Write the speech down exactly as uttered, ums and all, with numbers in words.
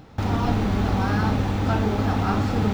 ก็รู้แต่ว่าก็รู้แต่ว่าคือ